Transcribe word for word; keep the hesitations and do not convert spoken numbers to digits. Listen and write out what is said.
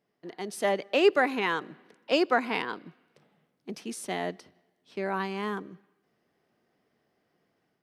and said, Abraham, Abraham. And he said, here I am.